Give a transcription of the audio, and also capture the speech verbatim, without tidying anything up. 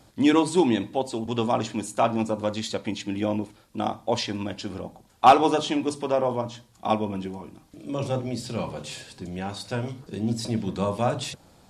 Nie rozumiem, po co budowaliśmy stadion za dwadzieścia pięć milionów na osiem meczy w roku. Albo zaczniemy gospodarować, albo będzie wojna. Można administrować tym miastem, nic nie budować.